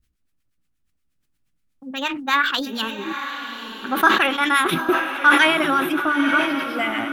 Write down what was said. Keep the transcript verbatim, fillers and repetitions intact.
بجد ده حقيقي يعني بافكّر إن أنا أغيّر الوظيفة ونروح ال